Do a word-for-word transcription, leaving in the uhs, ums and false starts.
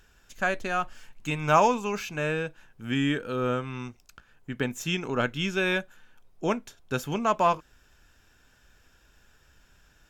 her genauso schnell wie, ähm, wie Benzin oder Diesel. Und das Wunderbare